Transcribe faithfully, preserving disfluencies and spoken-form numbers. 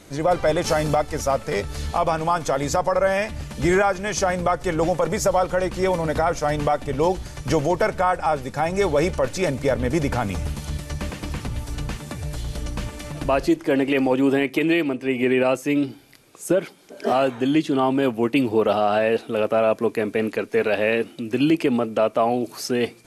केजरीवाल पहले शाहीन बाग के साथ थे, अब हनुमान चालीसा पढ़ रहे हैं। गिरिराज ने शाहीन बाग के लोगों पर भी सवाल खड़े किए। उन्होंने कहा शाहीन बाग के लोग जो वोटर कार्ड आज दिखाएंगे वही पर्ची एनपीआर में भी दिखानी है। बातचीत करने के लिए मौजूद हैं केंद्रीय मंत्री गिरिराज सिंह। सर, आज दिल्ली चुनाव में वोटिंग हो रहा है, लगातार आप लोग कैंपेन करते रहे। दिल्ली के मतदाताओं से